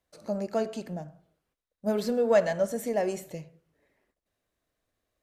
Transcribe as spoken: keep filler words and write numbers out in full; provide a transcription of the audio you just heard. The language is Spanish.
con Nicole Kidman. Me pareció muy buena, no sé si la viste.